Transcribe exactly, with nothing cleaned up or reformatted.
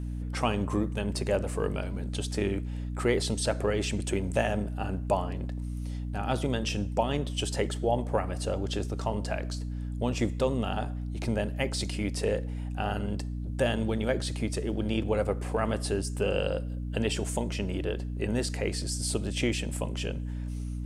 try and group them together for a moment, just to create some separation between them and bind. Now, as we mentioned, bind just takes one parameter, which is the context. Once you've done that, you can then execute it, and then when you execute it, it will need whatever parameters the initial function needed. In this case, it's the substitution function.